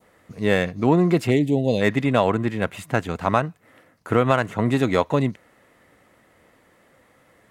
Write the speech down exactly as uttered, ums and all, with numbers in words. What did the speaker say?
예. 노는 게 제일 좋은 건 애들이나 어른들이나 비슷하죠. 다만 그럴 만한 경제적 여건이